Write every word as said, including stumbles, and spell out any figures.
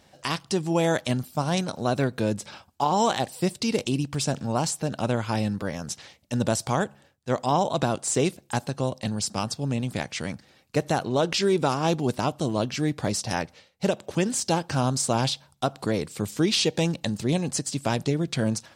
activewear, and fine leather goods, all at fifty to eighty percent less than other high-end brands. And the best part? They're all about safe, ethical, and responsible manufacturing. Get that luxury vibe without the luxury price tag. Hit up quince.com slash upgrade for free shipping and three sixty-five day returns